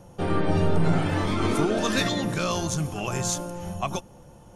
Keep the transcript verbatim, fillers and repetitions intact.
For all the little girls and boys, I've got